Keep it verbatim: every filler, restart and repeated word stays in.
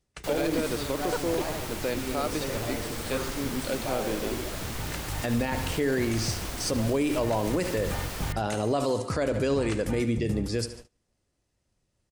Reiter des Rococo mit seinen farbig gepixelten Fresken und Altarbildern. And that carries some weight along with it, uh, and a level of credibility that maybe didn't exist